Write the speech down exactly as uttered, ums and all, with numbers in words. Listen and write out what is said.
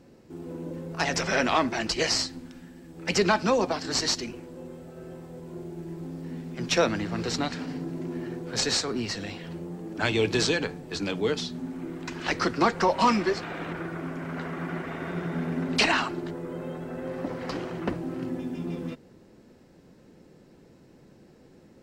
I had to wear an armband, yes. I did not know about resisting. In Germany, one does not resist so easily. Now you're a deserter. Isn't that worse? I could not go on with... Get out!